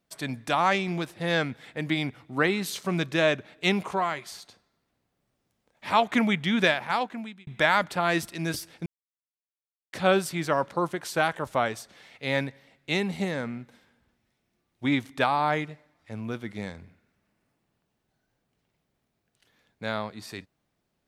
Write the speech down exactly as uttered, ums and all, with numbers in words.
and dying with him and being raised from the dead in Christ. How can we do that? How can we be baptized in this? Because he's our perfect sacrifice. And in him, we've died and live again. Now, you say,